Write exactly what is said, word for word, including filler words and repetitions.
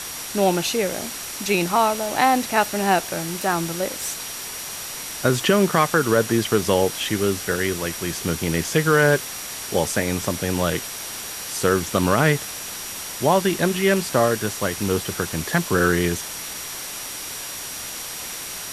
Norma Shearer, Jean Harlow, and Katharine Hepburn down the list. As Joan Crawford read these results, she was very likely smoking a cigarette while saying something like, "Serves them right." While the M G M star disliked most of her contemporaries,